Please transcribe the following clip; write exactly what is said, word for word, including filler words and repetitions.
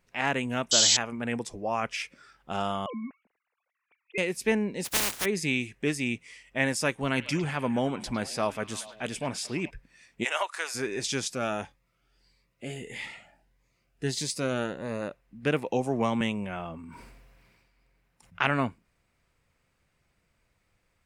adding up that I haven't been able to watch. Um, it's been it's been crazy busy, and it's like when I do have a moment to myself, I just I just want to sleep, you know, because it's just uh, it, there's just a, a bit of overwhelming. Um, I don't know.